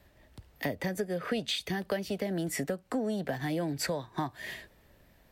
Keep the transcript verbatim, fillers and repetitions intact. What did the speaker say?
呃，它这个 which 它关系代名词都故意把它用错哈。